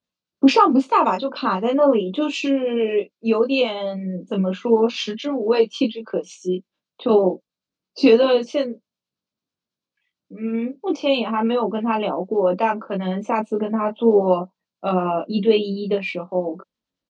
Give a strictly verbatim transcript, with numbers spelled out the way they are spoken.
不上不下吧，就卡在那里，就是有点怎么说，食之无味，弃之可惜。就觉得现嗯，目前也还没有跟他聊过，但可能下次跟他做，呃，一对一的时候